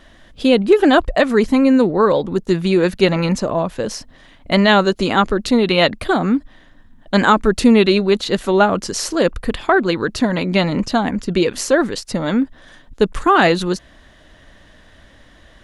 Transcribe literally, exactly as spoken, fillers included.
He had given up everything in the world with the view of getting into office, and now that the opportunity had come, an opportunity which, if allowed to slip, could hardly return again in time to be of service to him, the prize was